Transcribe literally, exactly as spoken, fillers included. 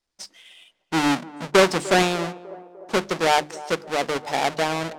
We built a frame, put the black thick rubber pad down,